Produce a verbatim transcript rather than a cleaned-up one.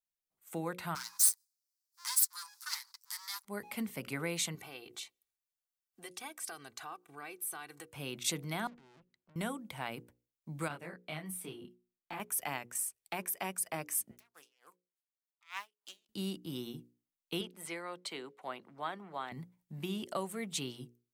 four times. This will print the network configuration page. The text on the top right side of the page should now be node type brother N C X X X X X W I E E eight oh two dot one one B over G